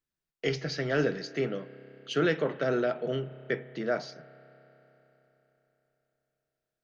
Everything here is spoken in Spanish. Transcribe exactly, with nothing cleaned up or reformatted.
Esta señal de destino suele cortarla un peptidasa.